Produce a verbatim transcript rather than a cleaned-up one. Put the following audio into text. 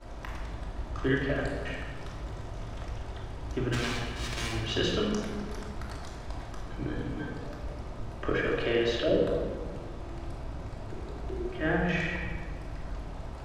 Clear cache. Give it a your system. And then push OK to start. Cache.